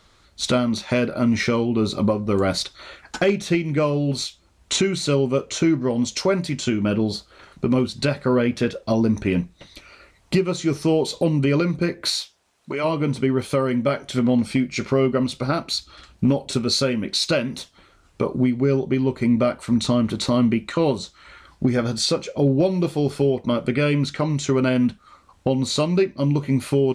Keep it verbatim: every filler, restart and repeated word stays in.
stands head and shoulders above the rest. eighteen golds, two silver, two bronze, twenty-two medals, the most decorated Olympian. Give us your thoughts on the Olympics. We are going to be referring back to them on future programmes perhaps, not to the same extent, but we will be looking back from time to time because we have had such a wonderful fortnight. The games come to an end on Sunday. I'm looking forward